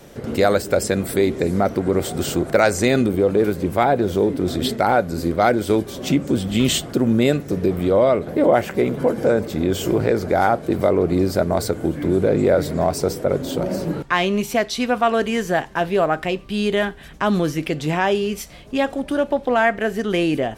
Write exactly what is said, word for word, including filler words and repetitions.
que ela está sendo feita em Mato Grosso do Sul, trazendo violeiros de vários outros estados e vários outros tipos de instrumento de viola, eu acho que é importante. Isso resgata e valoriza a nossa cultura e as nossas tradições. A iniciativa valoriza a viola caipira, a música de raiz e a cultura popular brasileira,